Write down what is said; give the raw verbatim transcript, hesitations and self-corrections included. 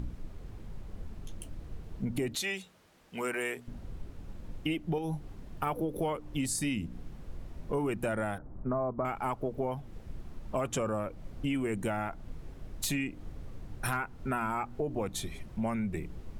Nkechi nwere ikpo akwụkwọ isii o wetara n'ọba akwụkwọ ọ chọrọ iweghachi ha na ụbọchị Mọnde.